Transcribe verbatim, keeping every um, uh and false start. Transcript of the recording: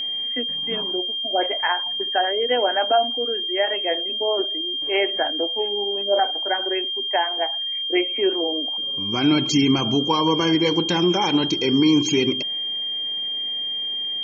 sixteen ndokufunga kuti ah tisaire wana bamukuru zviya rega ndimbozviedza ndokunyora bhuku rangu rekutanga rechirungu. Vanoti mabhuku avo maviri ekutanga anoti A Means to an